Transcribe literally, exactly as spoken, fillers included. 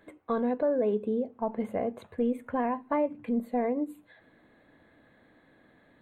Honourable Lady opposite, please clarify the concerns.